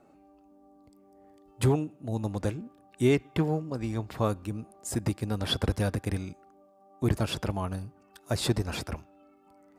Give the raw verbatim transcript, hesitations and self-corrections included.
June മൂന്ന് മുതൽ ഏറ്റവും അധികം ഭാഗ്യം സിദ്ധിക്കുന്ന നക്ഷത്രജാതകരിൽ ഒരു നക്ഷത്രമാണ് അശ്വതി നക്ഷത്രം.